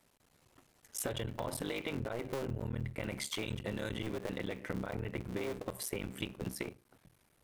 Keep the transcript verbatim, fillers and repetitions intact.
Such an oscillating dipole moment can exchange energy with an electromagnetic wave of same frequency.